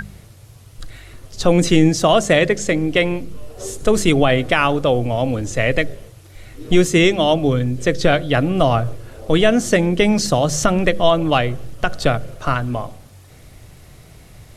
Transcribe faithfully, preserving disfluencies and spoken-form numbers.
從前所寫的聖經都是為教導我們寫的，要使我們藉着忍耐和因聖經所生的安慰得着盼望。